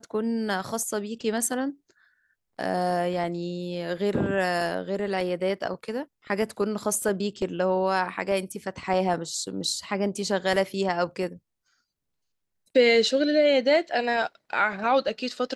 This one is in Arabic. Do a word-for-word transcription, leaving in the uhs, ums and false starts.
تكون خاصة بيكي مثلا، آه يعني غير آه غير العيادات او كده، حاجة تكون خاصة بيكي، اللي هو حاجة انتي فاتحاها، مش مش حاجة انتي شغالة فيها او كده. في شغل العيادات انا هقعد اكيد فتره